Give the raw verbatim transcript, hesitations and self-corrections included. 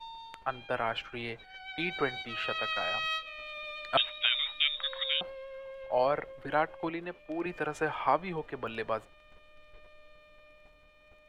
अंतर्राष्ट्रीय T twenty शतक आया और विराट कोहली ने पूरी तरह से हावी होकर बल्लेबाजी